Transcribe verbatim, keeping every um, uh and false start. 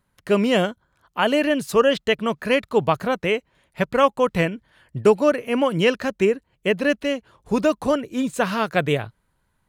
ᱠᱟᱹᱢᱤᱭᱟᱹ ᱟᱞᱮᱨᱮᱱ ᱥᱚᱨᱮᱥ ᱴᱮᱠᱱᱳᱠᱨᱮᱴ ᱠᱚ ᱵᱟᱠᱷᱨᱟᱛᱮ ᱦᱮᱯᱨᱟᱣ ᱠᱚ ᱴᱷᱮᱱ ᱰᱚᱜᱚᱨ ᱮᱢᱚᱜ ᱧᱮᱞ ᱠᱷᱟᱹᱛᱤᱨ ᱮᱫᱽᱨᱮᱛᱮ ᱦᱩᱫᱟᱹ ᱠᱷᱚᱱ ᱤᱧ ᱥᱟᱦᱟ ᱟᱠᱟᱫᱮᱭᱟ ᱾